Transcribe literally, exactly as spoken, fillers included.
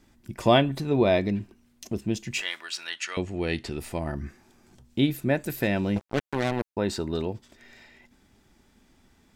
He climbed into the wagon with Mister Chambers, and they drove away to the farm. Eve met the family, went around the place a little,